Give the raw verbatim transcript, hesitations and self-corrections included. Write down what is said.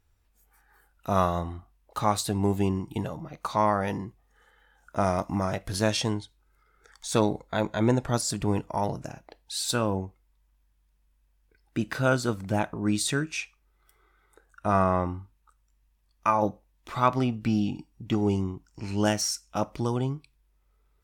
um, cost of moving, you know, my car and uh, my possessions. So I'm, I'm in the process of doing all of that. So because of that research, um, I'll probably be doing less uploading